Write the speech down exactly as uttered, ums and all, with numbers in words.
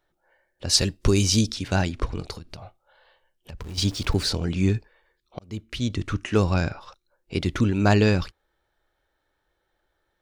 la seule poésie qui vaille pour notre temps, la poésie qui trouve son lieu en dépit de toute l'horreur et de tout le malheur